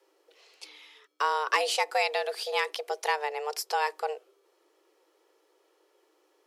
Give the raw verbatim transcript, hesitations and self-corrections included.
A, a již jako jednoduchý nějaký potraviny, moc to jako